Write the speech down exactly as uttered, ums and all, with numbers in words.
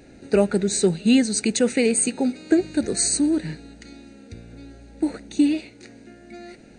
troca dos sorrisos que te ofereci com tanta doçura? Por quê?